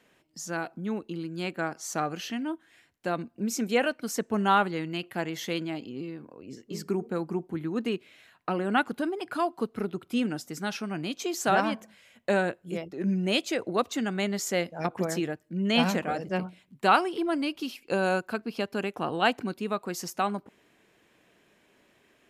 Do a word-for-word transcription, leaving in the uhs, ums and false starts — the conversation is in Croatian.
za nju ili njega savršeno, da, mislim, vjerojatno se ponavljaju neka rješenja iz, iz grupe u grupu ljudi, ali onako, to je meni kao kod produktivnosti, znaš, ono, neće i savjet, uh, neće uopće na mene se Tako aplicirati, je. neće Tako raditi. Je, da. da li ima nekih, uh, kako bih ja to rekla, light motiva koji se stalno